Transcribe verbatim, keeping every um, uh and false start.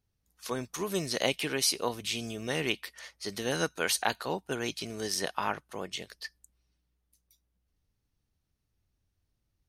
For improving the accuracy of GNumeric, the developers are cooperating with the R project.